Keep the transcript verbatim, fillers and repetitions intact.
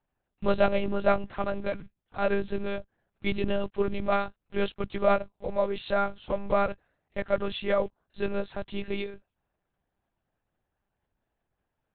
मोजाङै मोजां थानांगोन आरो जोङो बिदिनो पुर्निमा, बृहस्पतिबार, अमाबस्या, समबार, एकादशियाव जोङो साथि होयो।